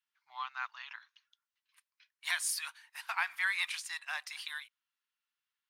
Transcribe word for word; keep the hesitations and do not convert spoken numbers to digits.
More on that later. Yes, I'm very interested uh, to hear